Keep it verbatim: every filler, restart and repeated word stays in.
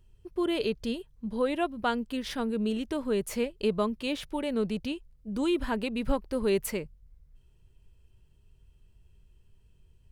নারায়ণপুরে এটি ভৈরববাঙ্কির সঙ্গে মিলিত হয়েছে এবং কেশপুরে নদীটি দুই ভাগে বিভক্ত হয়েছে।